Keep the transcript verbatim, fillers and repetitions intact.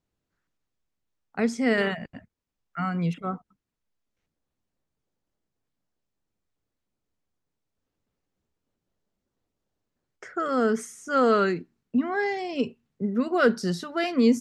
而且，嗯，你说。特色，因为如果只是威尼